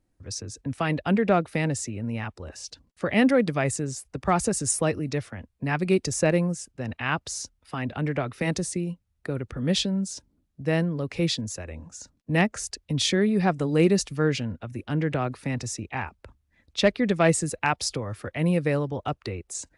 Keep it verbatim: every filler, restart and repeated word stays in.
services and find Underdog Fantasy in the app list. For Android devices, the process is slightly different. Navigate to Settings, then Apps, find Underdog Fantasy, go to Permissions, then Location Settings. Next, ensure you have the latest version of the Underdog Fantasy app. Check your device's app store for any available updates